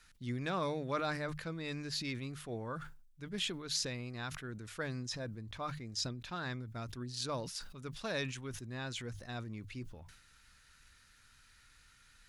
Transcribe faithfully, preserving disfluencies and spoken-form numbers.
You know what I have come in this evening for," the bishop was saying after the friends had been talking some time about the results of the pledge with the Nazareth Avenue people.